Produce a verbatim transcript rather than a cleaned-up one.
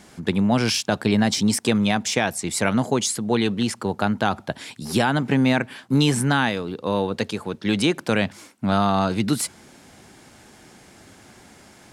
Ты не можешь так или иначе ни с кем не общаться, и все равно хочется более близкого контакта. Я, например, не знаю вот таких вот людей, которые ведут